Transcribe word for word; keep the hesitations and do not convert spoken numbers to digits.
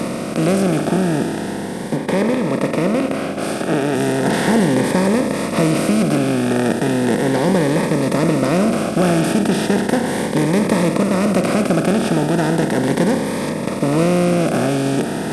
لازم يكون كامل متكامل، حل فعلا هيفيد العملاء اللي احنا بنتعامل معاهم وهيفيد الشركة، لان انت هيكون عندك حاجة ما كانتش موجودة عندك قبل كده، وهي